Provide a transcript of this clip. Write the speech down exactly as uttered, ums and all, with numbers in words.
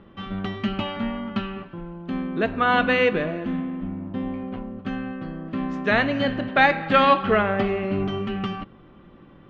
Left my baby standing at the back door crying.